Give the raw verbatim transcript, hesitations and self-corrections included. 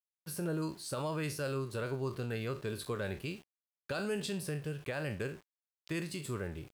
ప్రదర్శనలు, సమావేశాలు జరగబోతున్నాయో తెలుసుకోవడానికి కన్వెన్షన్ సెంటర్ క్యాలెండర్ తెరిచి చూడండి.